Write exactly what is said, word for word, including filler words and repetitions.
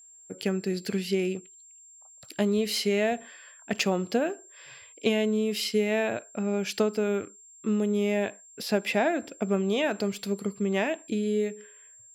кем-то из друзей, они все о чем-то, и они все э, что-то мне сообщают обо мне, о том, что вокруг меня, и